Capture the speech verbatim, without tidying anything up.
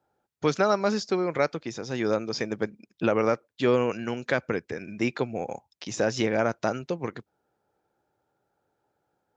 Pues nada más estuve un rato quizás ayudando, o sea, independ la verdad, yo nunca pretendí como quizás llegar a tanto, porque